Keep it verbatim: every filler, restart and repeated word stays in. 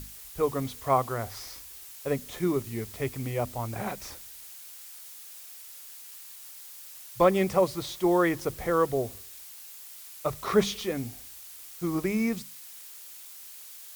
Pilgrim's Progress. I think two of you have taken me up on that. Bunyan tells the story, it's a parable of Christian who leaves